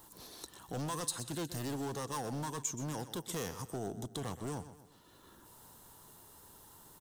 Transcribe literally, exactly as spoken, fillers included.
엄마가 자기를 데리고 오다가 엄마가 죽으면 어떻게 하고 묻더라고요.